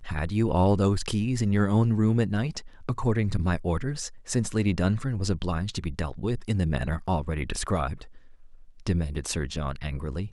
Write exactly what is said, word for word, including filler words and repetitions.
Had you all those keys in your own room at night, according to my orders, since Lady Dunfern was obliged to be dealt with in the manner already described?" demanded Sir John angrily.